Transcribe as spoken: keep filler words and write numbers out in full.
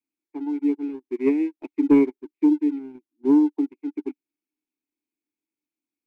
Estamos hoy día con las autoridades haciendo la recepción del nuevo contingente policial.